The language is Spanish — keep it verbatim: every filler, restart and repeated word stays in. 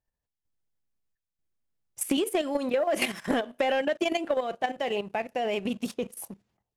Sí, según yo, o sea, pero no tienen como tanto el impacto de B-T-S.